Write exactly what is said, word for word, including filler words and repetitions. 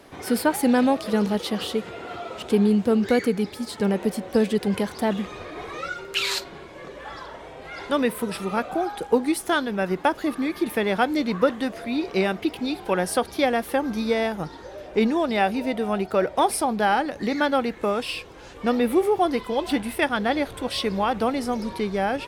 Ce soir, c'est maman qui viendra te chercher. Je t'ai mis une pomme-pote et des peaches dans la petite poche de ton cartable. Non mais faut que je vous raconte, Augustin ne m'avait pas prévenu qu'il fallait ramener des bottes de pluie et un pique-nique pour la sortie à la ferme d'hier. Et nous, on est arrivés devant l'école en sandales, les mains dans les poches. Non mais vous vous rendez compte, j'ai dû faire un aller-retour chez moi dans les embouteillages